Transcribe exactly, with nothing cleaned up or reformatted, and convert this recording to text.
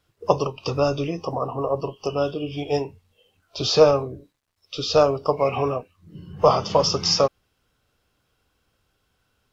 أضرب تبادلي، طبعا هنا أضرب تبادلي في إن تساوي تساوي طبعا هنا واحد فاصلة تسعة